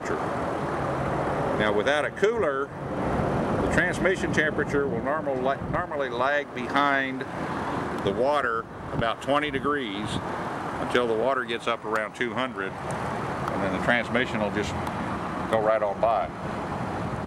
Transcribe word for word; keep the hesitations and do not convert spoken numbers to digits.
Now without a cooler, the transmission temperature will normal, normally lag behind the water about twenty degrees until the water gets up around two hundred, and then the transmission will just go right on by.